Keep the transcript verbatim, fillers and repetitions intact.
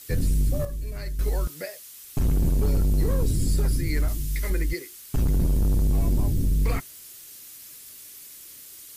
It's Fortnite Corvette. But you're a sussy and I'm coming to get it.